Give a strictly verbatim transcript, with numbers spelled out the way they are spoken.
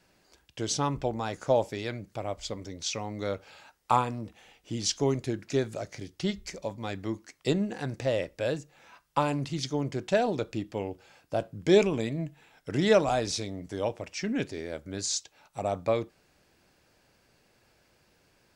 to sample my coffee and perhaps something stronger, and he's going to give a critique of my book in Impeped, and he's going to tell the people that Berlin, realizing the opportunity they've missed, are about